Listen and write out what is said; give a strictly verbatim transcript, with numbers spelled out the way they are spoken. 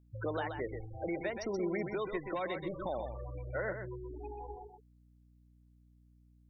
Galactus, and eventually rebuilt his guardian he called Earth.